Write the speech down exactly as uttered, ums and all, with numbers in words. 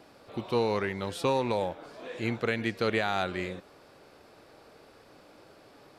Non solo imprenditoriali